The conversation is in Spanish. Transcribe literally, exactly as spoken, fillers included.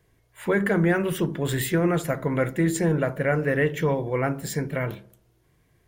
Fue cambiando su posición hasta convertirse en lateral derecho o volante central.